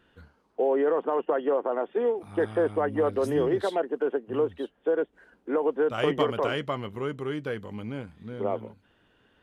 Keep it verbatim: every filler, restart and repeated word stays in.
ο Ιερός Ναός του Αγίου Αθανασίου Α, και χθες του Αγίου Αντωνίου. Είχαμε αρκετές εκδηλώσεις και στις Σέρρες λόγω της γιορτών. Τα είπαμε, τα είπαμε, πρωί-πρωί τα είπαμε, ναι. ναι, ναι, ναι.